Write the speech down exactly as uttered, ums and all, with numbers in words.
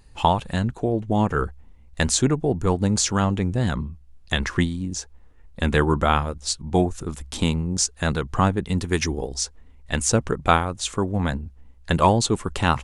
hot and cold water, and suitable buildings surrounding them, and trees, and there were baths both of the kings and of private individuals, and separate baths for women, and also for cattle.